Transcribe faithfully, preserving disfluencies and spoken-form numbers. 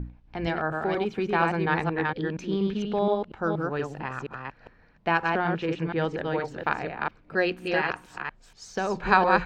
and there are forty-three thousand nine hundred eighteen people per voice app. That's from Jason Fields at Voice five. Great stats. So powerful.